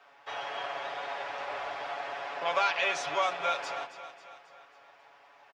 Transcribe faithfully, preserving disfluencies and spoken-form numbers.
Well, that is one that